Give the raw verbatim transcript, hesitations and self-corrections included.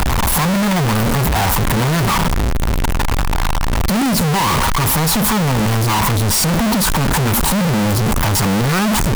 fundamental work of African anatomy. In his book, Professor Fernandez offers a simple description of cubism as a marriage